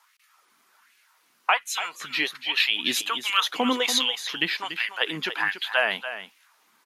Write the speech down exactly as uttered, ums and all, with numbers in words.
Eidzen-produced washi is still the most commonly sold traditional paper in Japan today.